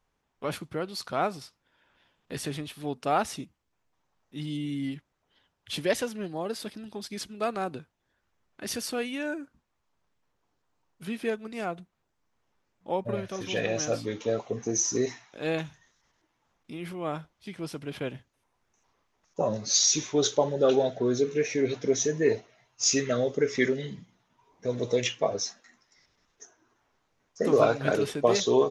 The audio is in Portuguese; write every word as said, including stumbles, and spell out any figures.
Eu acho que o pior dos casos é se a gente voltasse e tivesse as memórias, só que não conseguisse mudar nada. Aí você só ia viver agoniado. Ou É, aproveitar os você bons já ia momentos. saber o que ia acontecer. É, e enjoar. O que que você prefere? Então, se fosse para mudar alguma coisa, eu prefiro retroceder. Se não, eu prefiro um, ter um botão de pausa. Sei Então lá, vamos cara, o que retroceder? passou